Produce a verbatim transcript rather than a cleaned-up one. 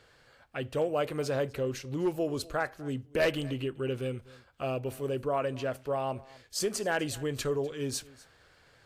I don't like him as a head coach. Louisville was practically begging to get rid of him uh, before they brought in Jeff Brom. Cincinnati's win total is